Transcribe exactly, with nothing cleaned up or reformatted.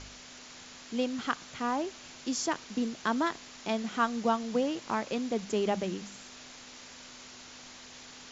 Lim Hak Tai, Ishak bin Ahmad, and Han Guangwei are in the database.